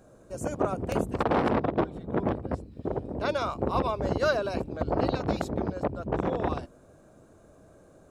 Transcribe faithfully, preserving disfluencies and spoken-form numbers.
ja sõbrad teistest golfiklubidest. Täna avame Jõelehtmel neljateistkümnendat hooaega.